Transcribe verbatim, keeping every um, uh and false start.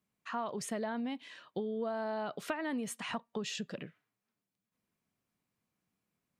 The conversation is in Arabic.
وسلامة وفعلا يستحقوا الشكر.